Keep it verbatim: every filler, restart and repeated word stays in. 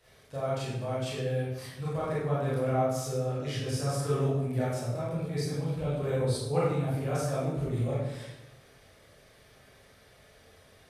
ta, ceva ce nu poate cu adevărat să își găsească locul în viața ta, pentru că este mult prea dureros. Ordinea firească a lucrurilor